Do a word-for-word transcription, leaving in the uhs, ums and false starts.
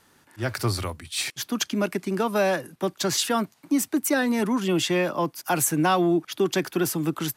Jak to zrobić? Sztuczki marketingowe podczas świąt niespecjalnie różnią się od arsenału sztuczek, które są wykorzystywane